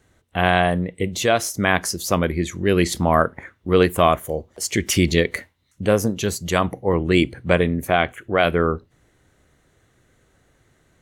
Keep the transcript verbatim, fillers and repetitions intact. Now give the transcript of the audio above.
And it just smacks of somebody who's really smart, really thoughtful, strategic, doesn't just jump or leap, but in fact, rather